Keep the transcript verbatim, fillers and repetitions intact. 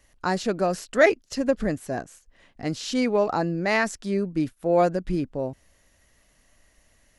I shall go straight to the princess, and she will unmask you before the people."